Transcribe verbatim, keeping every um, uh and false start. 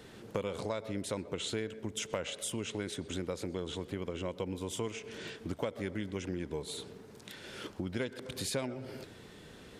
para relato e emissão de parecer por despacho de Sua Excelência o Presidente da Assembleia Legislativa da Região Autónoma dos Açores, de quatro de abril de dois mil e doze. O direito de petição